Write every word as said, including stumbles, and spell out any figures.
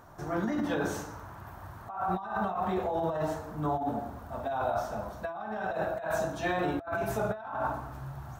religious, but might not be always normal about ourselves. Now I know that that's a journey, but it's about